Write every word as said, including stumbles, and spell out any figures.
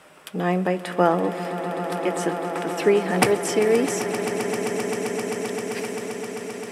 nine by twelve. It's a, the three hundred series.